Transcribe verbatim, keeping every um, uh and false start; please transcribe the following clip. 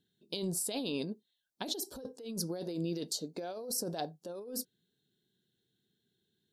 insane. I just put things where they needed to go so that those